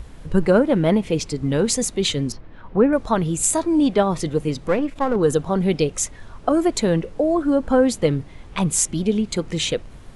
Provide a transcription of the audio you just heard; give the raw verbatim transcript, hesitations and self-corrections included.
Pagoda manifested no suspicions, whereupon he suddenly darted with his brave followers upon her decks, overturned all who opposed them, and speedily took the ship.